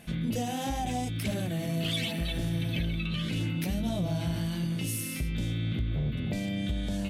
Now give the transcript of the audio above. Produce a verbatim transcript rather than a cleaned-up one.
誰彼構わず